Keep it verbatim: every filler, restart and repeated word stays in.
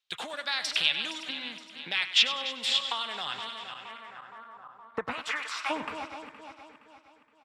The quarterbacks, Cam Newton, Mac Jones, on and on. The Patriots stink.